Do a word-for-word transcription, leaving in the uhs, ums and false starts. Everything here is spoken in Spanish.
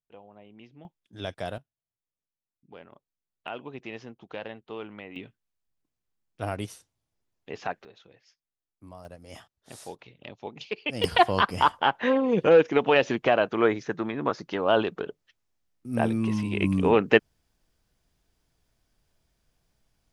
pero aún ahí mismo. La cara, Bueno, algo que tienes en tu cara en todo el medio. la nariz. Exacto, eso es. Madre mía. Enfoque, enfoque. Enfoque. No, es que no podía decir cara, tú lo dijiste tú mismo, así que vale, pero dale, que sigue. Mm, Oh, te-